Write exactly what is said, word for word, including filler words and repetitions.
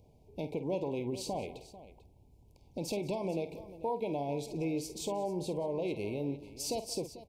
and could readily recite. And Saint Dominic organized these Psalms of Our Lady in sets of